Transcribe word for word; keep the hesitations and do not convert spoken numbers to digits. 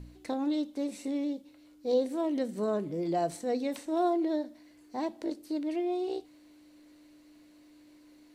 Quand l'été fut, et vole, vole, la feuille folle, à petit bruit.